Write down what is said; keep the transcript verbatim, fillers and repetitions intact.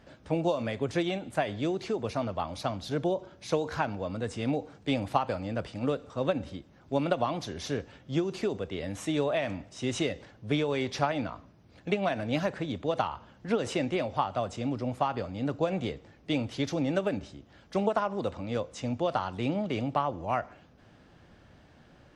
通过美国之音在 YouTube 上的网上直播收看我们的节目，并发表您的评论和问题。我们的网址是 YouTube 点 com 斜线 V O A China。另外呢，您还可以拨打热线电话到节目中发表您的观点，并提出您的问题。中国大陆的朋友，请拨打零零八五二。